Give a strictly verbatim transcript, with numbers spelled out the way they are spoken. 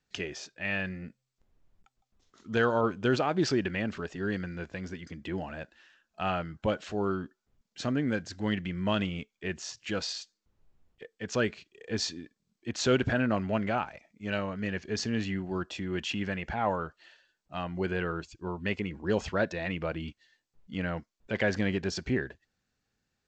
case. And there are there's obviously a demand for Ethereum and the things that you can do on it. Um, but for something that's going to be money, it's just it's like it's it's so dependent on one guy. You know, I mean, if as soon as you were to achieve any power um, with it, or or make any real threat to anybody, you know, that guy's going to get disappeared.